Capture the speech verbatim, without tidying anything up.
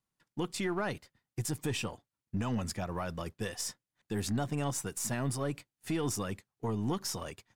Look to your right. It's official. No one's got a ride like this. There's nothing else that sounds like, feels like, or looks like